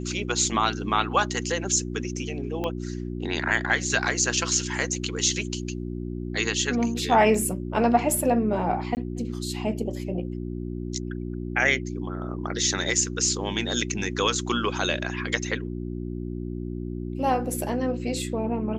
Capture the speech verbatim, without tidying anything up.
فيه، بس مع مع الوقت هتلاقي نفسك بديتي يعني اللي هو يعني عايزه عايزه شخص في حياتك يبقى شريكك، عايزه شريكك. مش عايزة، انا بحس لما حد بيخش حياتي بتخانق. عادي، ما معلش انا اسف، بس هو مين قال لك ان الجواز كله حاجات حلوه؟ لا بس انا مفيش ولا مرة